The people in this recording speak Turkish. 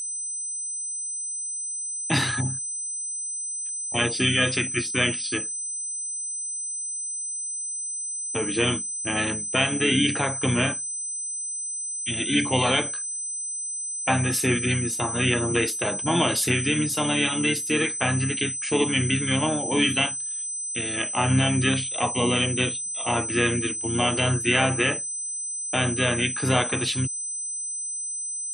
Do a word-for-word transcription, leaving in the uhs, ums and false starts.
Her şeyi gerçekleştiren kişi. Tabii canım. Yani ben de ilk hakkımı e, ilk olarak ben de sevdiğim insanları yanımda isterdim. Ama sevdiğim insanları yanımda isteyerek bencillik etmiş olur muyum bilmiyorum ama o yüzden e, annemdir, ablalarımdır, abilerimdir bunlardan ziyade ben de hani kız arkadaşımı